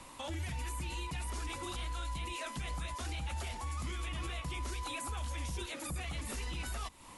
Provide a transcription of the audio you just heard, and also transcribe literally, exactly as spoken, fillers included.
Oh, we wreck the city, that's critical. And on any event, we're on it again. Moving and making quickly, it's nothing. Shooting for certain city, it's not.